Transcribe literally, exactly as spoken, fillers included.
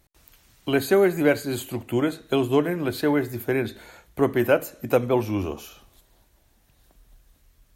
Les seves diverses estructures els donen les seves diferents propietats i també els usos.